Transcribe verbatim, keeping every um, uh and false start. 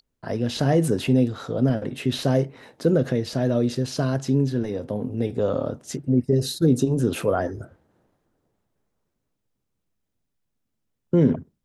拿一个筛子去那个河那里去筛，真的可以筛到一些沙金之类的东，那个金那些碎金子出来的。嗯。